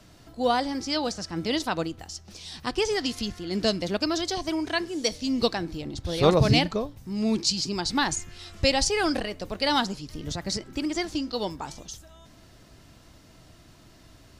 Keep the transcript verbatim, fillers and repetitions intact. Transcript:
¿Cuáles han sido vuestras canciones favoritas? Aquí ha sido difícil, entonces lo que hemos hecho es hacer un ranking de cinco canciones. Podríamos ¿Solo poner cinco? muchísimas más, pero así era un reto, porque era más difícil. O sea, que se, tienen que ser cinco bombazos.